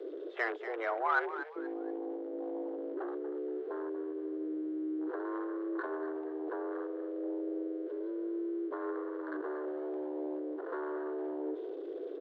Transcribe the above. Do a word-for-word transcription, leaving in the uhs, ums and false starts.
Here in Studio One.